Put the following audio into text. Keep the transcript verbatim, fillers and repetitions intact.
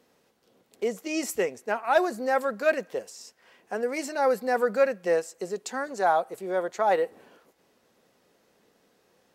is these things. Now, I was never good at this. And the reason I was never good at this is it turns out, if you've ever tried it,